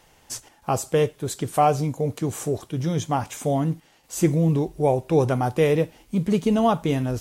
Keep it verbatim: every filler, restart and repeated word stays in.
aspectos que fazem com que o furto de um smartphone, segundo o autor da matéria, implique não apenas